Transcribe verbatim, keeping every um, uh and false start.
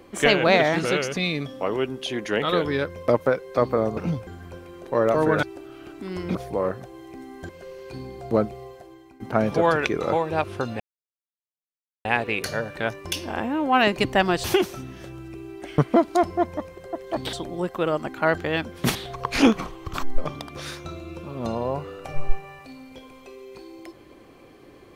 Say where? two sixteen. Why wouldn't you drink Not it? Not over yet. Dump it. Dump it on the... Pour it out for mm. on the floor. One pint pour of tequila. It, pour it out for Maddie, Erica. I don't want to get that much liquid on the carpet. Oh.